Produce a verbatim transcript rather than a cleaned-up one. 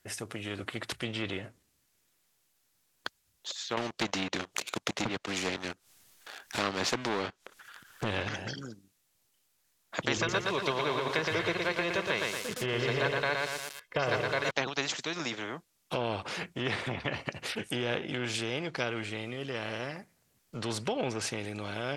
esse teu pedido, o que que tu pediria? Só um pedido. O que que eu pediria pro gênio? Ah, mas essa é boa. É. Pensando na tua, eu quero saber o que ele vai querer também. Cara, cara de pergunta de escritor de livro, viu? Ó, e, e, e o gênio, cara, o gênio, ele é dos bons, assim, ele não é